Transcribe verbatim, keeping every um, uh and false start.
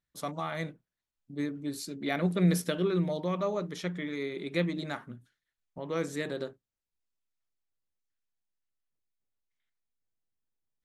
مصنعة هنا. ب- بس يعني ممكن نستغل الموضوع دوت بشكل إيجابي لينا احنا، موضوع الزيادة ده.